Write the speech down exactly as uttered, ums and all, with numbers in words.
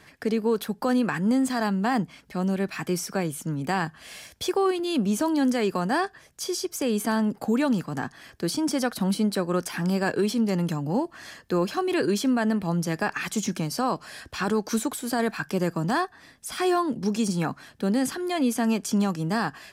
그리고 조건이 맞는 사람만 변호를 받을 수가 있습니다. 피고인이 미성년자이거나 칠십 세 이상 고령이거나 또 신체적 정신적으로 장애가 의심되는 경우 또 혐의를 의심받는 범죄가 아주 중해서 바로 구속수사를 받게 되거나 사형 무기징역 또는 삼 년 이상의 징역이나